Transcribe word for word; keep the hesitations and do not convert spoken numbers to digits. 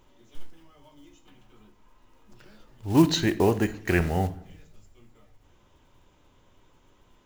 лучший отдых в крыму